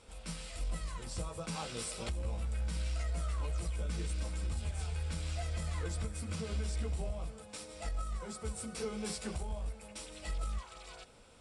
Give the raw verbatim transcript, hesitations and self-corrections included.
Ich habe alles verloren und du vergisst noch nichts. Ich bin zum König geboren, ich bin zum König geboren.